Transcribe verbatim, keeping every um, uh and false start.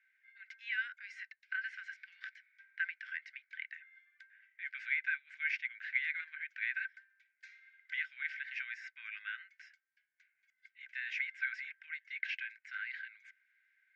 Und ihr wisst alles, was es braucht, damit ihr mitreden könnt. Über Frieden, Aufrüstung und Krieg wollen wir heute reden. Wie käuflich ist unser Parlament? In der Schweizer Asylpolitik stehen Zeichen auf